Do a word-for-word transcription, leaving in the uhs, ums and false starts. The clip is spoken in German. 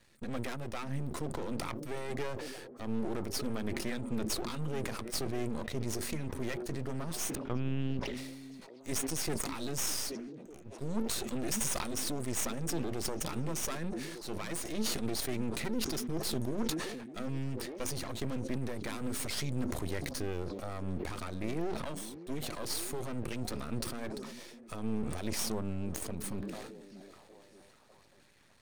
immer gerne dahin gucke und abwäge ähm, oder beziehungsweise meine Klienten dazu anrege, abzuwägen, okay, diese vielen Projekte, die du machst, ähm, ist das jetzt alles gut und ist das alles so, wie es sein soll oder soll es anders sein? So weiß ich und deswegen kenne ich das nur zu gut, ähm, dass ich auch jemand bin, der gerne verschiedene Projekte ähm, parallel auch durchaus voranbringt und antreibt, ähm, weil ich so ein vom, vom